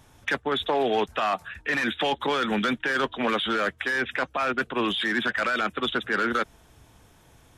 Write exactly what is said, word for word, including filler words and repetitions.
que ha puesto a Bogotá en el foco del mundo entero como la ciudad que es capaz de producir y sacar adelante los textiles gratuitos.